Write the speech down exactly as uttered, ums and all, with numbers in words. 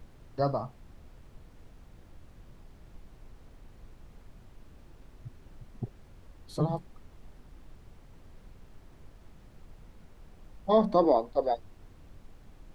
جدع. الصراحة. اه طبعا طبعا.